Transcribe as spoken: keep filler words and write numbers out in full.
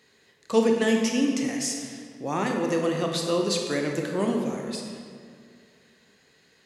COVID nineteen tests. Why? Well, they want to help slow the spread of the coronavirus.